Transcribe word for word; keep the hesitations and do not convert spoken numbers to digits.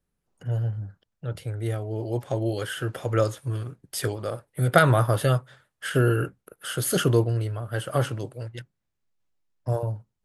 嗯，那挺厉害。我我跑步我是跑不了这么久的，因为半马好像是是四十多公里吗？还是二十多公里啊？哦，